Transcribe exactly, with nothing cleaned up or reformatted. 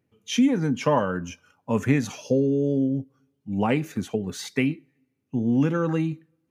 She is in charge of his whole life, his whole estate, literally